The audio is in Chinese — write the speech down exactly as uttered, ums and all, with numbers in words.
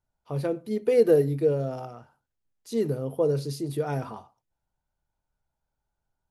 好像必备的一个技能或者是兴趣爱好。